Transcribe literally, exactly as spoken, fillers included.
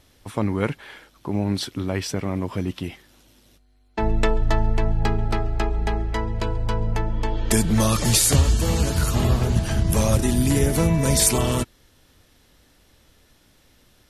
van hoor. Kom ons luister na nog 'n liedjie. Dit maak nie saak waar ek gaan, waar die lewe my slaan.